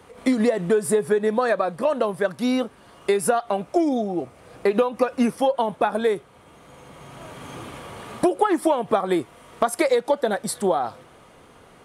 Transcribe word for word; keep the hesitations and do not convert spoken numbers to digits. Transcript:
il y a deux événements, il y a une grande envergure et ça en cours. Et donc, il faut en parler. Pourquoi il faut en parler? Parce que écoute une histoire.